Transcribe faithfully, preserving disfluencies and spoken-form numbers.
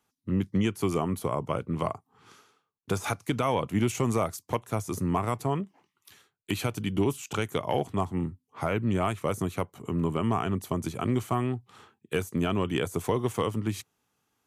mit mir zusammenzuarbeiten war. Das hat gedauert, wie du schon sagst. Podcast ist ein Marathon. Ich hatte die Durststrecke auch nach einem halben Jahr. Ich weiß noch, ich habe im November einundzwanzig angefangen, ersten Januar die erste Folge veröffentlicht.